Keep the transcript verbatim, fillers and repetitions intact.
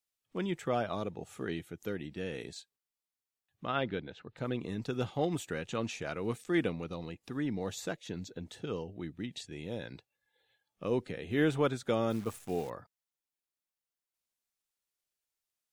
when you try Audible free for thirty days. My goodness, we're coming into the home stretch on Shadow of Freedom with only three more sections until we reach the end. Okay, here's what has gone before.